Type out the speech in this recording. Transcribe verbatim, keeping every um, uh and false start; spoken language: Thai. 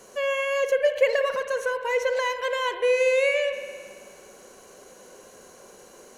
เอ๊ะฉันไม่คิดเลยว่าเขาจะเซอร์ไพรส์ฉันแรงขนาดนี้